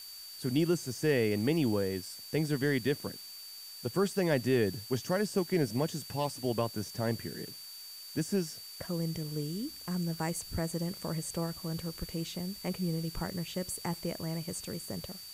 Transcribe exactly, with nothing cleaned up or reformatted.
So needless to say, in many ways, things are very different. The first thing I did was try to soak in as much as possible about this time period. This is Kalinda Lee. I'm the Vice President for Historical Interpretation and Community Partnerships at the Atlanta History Center.